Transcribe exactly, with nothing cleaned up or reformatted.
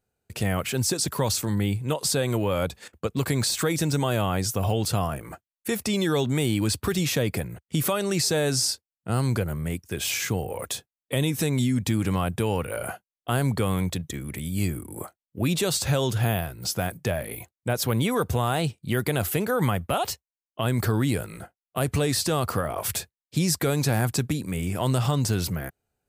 the couch and sits across from me, not saying a word, but looking straight into my eyes the whole time. fifteen-year-old me was pretty shaken. He finally says, "I'm gonna make this short. Anything you do to my daughter, I'm going to do to you." We just held hands that day. That's when you reply, "You're gonna finger my butt?" I'm Korean. I play StarCraft. He's going to have to beat me on the Hunter's map.